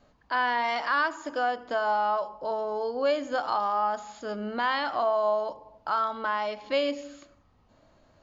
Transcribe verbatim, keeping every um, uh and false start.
I asked uh, with a smile on my face.